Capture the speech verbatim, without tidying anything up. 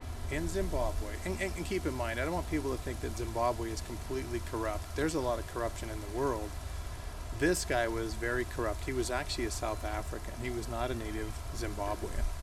in Zimbabwe, and, and, and keep in mind, I don't want people to think that Zimbabwe is completely corrupt. There's a lot of corruption in the world. This guy was very corrupt. He was actually a South African. He was not a native Zimbabwean.